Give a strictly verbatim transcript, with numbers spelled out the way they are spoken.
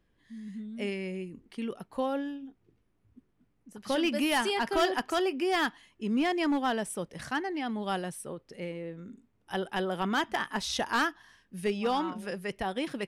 כאילו, הכל, הכל הגיע, הכל הגיע. עם מי אני אמורה לעשות? היכן אני אמורה לעשות? על רמת השעה ויום ותאריך,